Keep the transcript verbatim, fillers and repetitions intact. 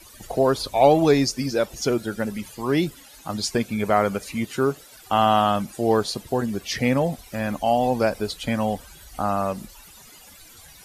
Of course, always these episodes are going to be free. I'm just thinking about in the future um, for supporting the channel and all that this channel um,